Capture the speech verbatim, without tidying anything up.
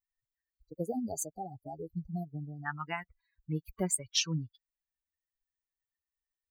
Csak az Engels a találka előtt, mintha meggondolná magát, még tesz egy sunyik.